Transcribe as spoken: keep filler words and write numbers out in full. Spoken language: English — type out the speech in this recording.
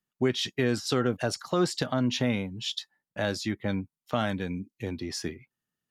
which is sort of as close to unchanged as you can find in, in D C.